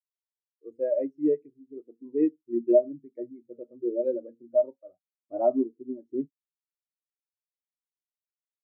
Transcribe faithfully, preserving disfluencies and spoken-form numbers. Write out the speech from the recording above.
O sea, ahí sí hay que decir, o sea, tú ves literalmente que alguien está tratando de darle la vuelta a un carro para pararlo después de un accidente.